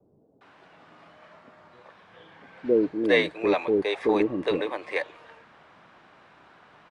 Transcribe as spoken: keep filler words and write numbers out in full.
Đây cũng là, Đây cũng là một cây phôi tương đối hoàn thiện.